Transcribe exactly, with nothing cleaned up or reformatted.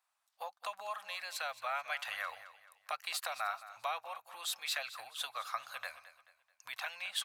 October नैरोजा बा मायथाइयाव पाकिस्ताना बाबर क्रुज मिसाइलखौ जौगाखांहोदों। बिथांनि